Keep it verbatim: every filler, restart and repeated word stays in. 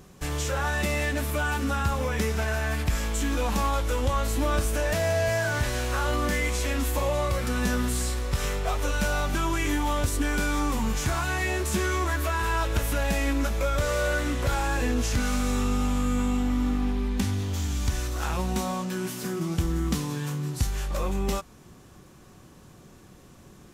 Trying to find my way back to the heart that once was there. I'm reaching for a glimpse of the love that we once knew, trying to revive the flame that burned bright and true. I wander through the ruins of what